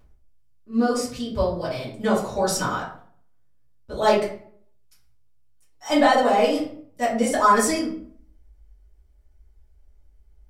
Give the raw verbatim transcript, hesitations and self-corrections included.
most people wouldn't. No, of course not. But like, and by the way, that this honestly,